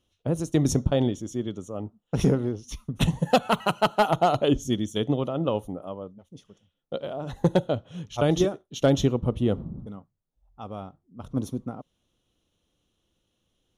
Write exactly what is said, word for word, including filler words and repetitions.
Jetzt ist dir ein bisschen peinlich, ich sehe dir das an. Ja, ich sehe dich selten rot anlaufen, aber... Darf nicht rot. Ja. Stein, Steinschere, Papier. Genau. Aber macht man das mit einer... Ab